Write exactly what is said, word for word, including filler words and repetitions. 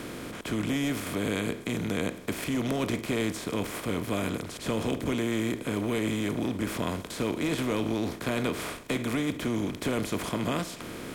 to live uh, in uh, a few more decades of uh, violence. So hopefully a way will be found. So Israel will kind of agree to terms of Hamas,